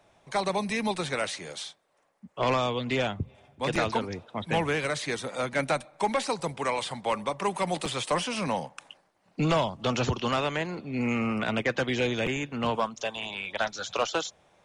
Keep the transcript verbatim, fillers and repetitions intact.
Alcalde, bon dia i moltes gràcies. Hola, bon dia. Bon Què dia. tal, Jordi? Com estem? Molt bé, gràcies. Encantat. Com va ser el temporal a Sant Pont? Va provocar moltes destrosses o no? No, doncs afortunadament en aquest episodi d'ahir no vam tenir grans destrosses.